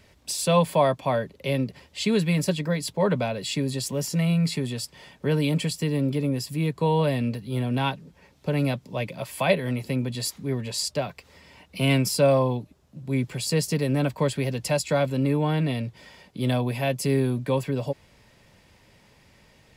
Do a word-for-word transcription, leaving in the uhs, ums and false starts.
so far apart, and she was being such a great sport about it. She was just listening. She was just really interested in getting this vehicle, and, you know, not putting up like a fight or anything, but just, we were just stuck. And so we persisted. And then of course we had to test drive the new one, and, you know, we had to go through the whole